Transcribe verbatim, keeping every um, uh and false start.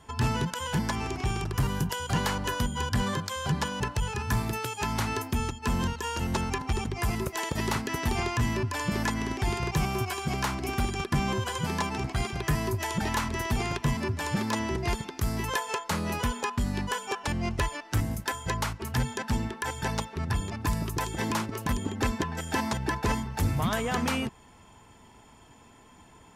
माया में